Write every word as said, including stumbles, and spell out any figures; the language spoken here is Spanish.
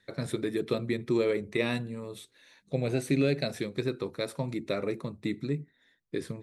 La canción de Yo también tuve veinte años, como ese estilo de canción que se toca es con guitarra y con tiple, es un